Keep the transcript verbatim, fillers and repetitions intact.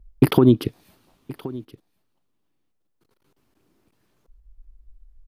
électronique. électronique.